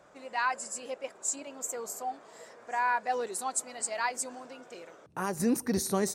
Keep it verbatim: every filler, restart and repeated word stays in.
possibilidade de repercutirem o seu som para Belo Horizonte, Minas Gerais e o mundo inteiro. As inscrições